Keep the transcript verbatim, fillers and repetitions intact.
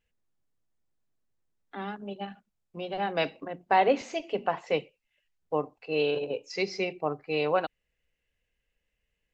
Ah, mira, mira, me, me parece que pasé, porque, sí, sí, porque, bueno,